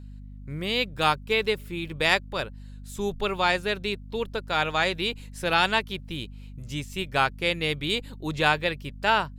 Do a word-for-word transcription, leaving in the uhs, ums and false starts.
में गाह्कै दे फीडबैक पर सुपरवाइज़र दी तुर्त कारवाई दी सराह्‌ना कीती जिस्सी गाह्कै ने बी उजागर कीता।